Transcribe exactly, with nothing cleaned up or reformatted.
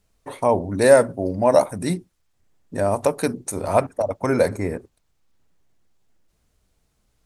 فرحة ولعب ومرح دي، يعني أعتقد عدت على كل الأجيال.